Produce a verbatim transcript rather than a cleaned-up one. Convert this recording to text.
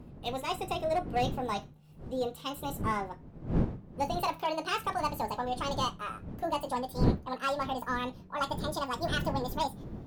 It was nice to take a little break from, like, the intenseness of the things that have occurred in the past couple of episodes, like when we were trying to get uh, Kugat to join the team, and when Ayuma hurt his arm, or like the tension of like, you have to win this race.